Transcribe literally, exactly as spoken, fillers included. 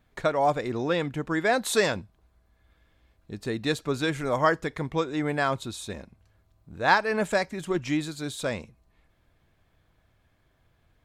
cut off a limb to prevent sin. It's a disposition of the heart that completely renounces sin. That, in effect, is what Jesus is saying.